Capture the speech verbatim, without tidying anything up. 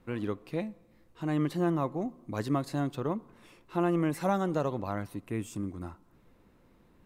이렇게 하나님을 찬양하고 마지막 찬양처럼 하나님을 사랑한다라고 말할 수 있게 해주시는구나.